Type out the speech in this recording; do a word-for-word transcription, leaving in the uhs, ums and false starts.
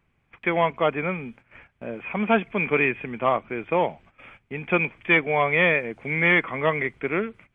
국제공항까지는 삼사십 분 거리에 있습니다. 그래서 인천국제공항에 국내외 관광객들을